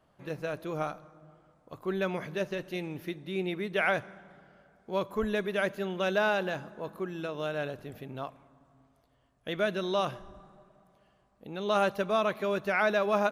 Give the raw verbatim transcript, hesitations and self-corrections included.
محدثاتها وكل محدثة في الدين بدعة وكل بدعة ضلالة وكل ضلالة في النار. عباد الله، إن الله تبارك وتعالى وهب